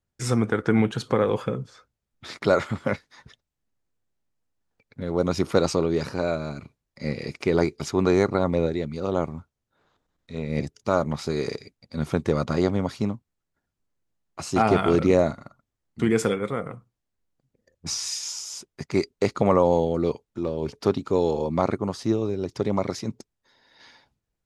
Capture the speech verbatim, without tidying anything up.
Es a meterte en muchas paradojas. Claro. Eh, Bueno, si fuera solo viajar, eh, es que la, la Segunda Guerra me daría miedo, la verdad. Eh, estar, no sé, en el frente de batalla, me imagino. Así que Ah, podría... tú irías a la guerra. Es, es que es como lo, lo, lo histórico más reconocido de la historia más reciente.